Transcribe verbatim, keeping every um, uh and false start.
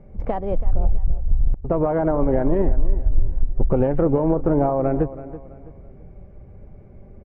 అంతా బాగానే ఉంది, కానీ ఒక లీటర్ గోమూత్రం కావాలంటే